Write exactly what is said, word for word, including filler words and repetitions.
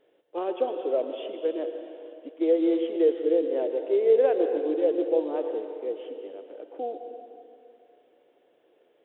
ဘာကြောင့်ဆိုတာမရှိဘဲနဲ့ဒီ K A ရှိတယ်ဆိုတဲ့နေရာက K A ကလည်းကိုယ်ကိုယ်ရဲ့နှစ်ပေါင်း၅၀ကရှိနေတာပဲအခု